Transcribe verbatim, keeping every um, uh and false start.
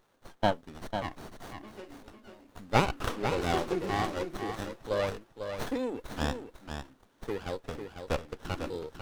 have the have that will allow the farmer to employ two men to help to help the cattle